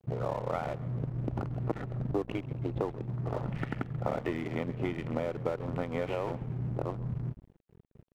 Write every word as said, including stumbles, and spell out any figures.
Alright. We'll keep your gates open. Alright, did he indicate he's mad about anything yet? No. No.